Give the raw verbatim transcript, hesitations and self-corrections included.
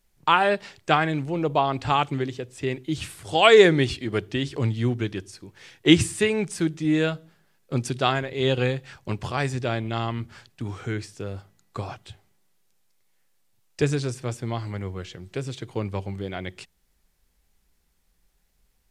all deinen wunderbaren Taten will ich erzählen. Ich freue mich über dich und juble dir zu. Ich singe zu dir und zu deiner Ehre und preise deinen Namen, du höchster Gott. Das ist das, was wir machen, wenn wir worshipen. Das ist der Grund, warum wir in einer Kirche